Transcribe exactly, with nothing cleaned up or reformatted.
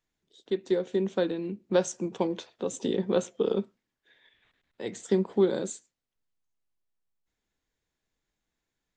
Ich gebe dir auf jeden Fall den Wespenpunkt, dass die Wespe extrem cool ist.